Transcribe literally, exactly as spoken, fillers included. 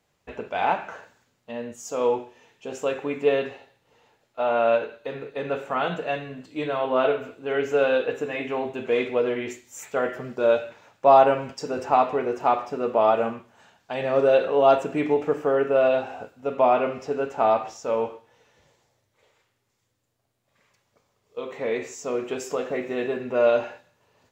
at the back. And so just like we did uh, in in the front, and you know, a lot of there's a it's an age old debate whether you start from the bottom to the top or the top to the bottom. I know that lots of people prefer the the bottom to the top. So okay, so just like I did in the